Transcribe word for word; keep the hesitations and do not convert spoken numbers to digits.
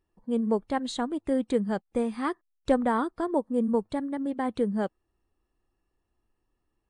một nghìn một trăm sáu mươi tư trường hợp T H, trong đó có một nghìn một trăm năm mươi ba trường hợp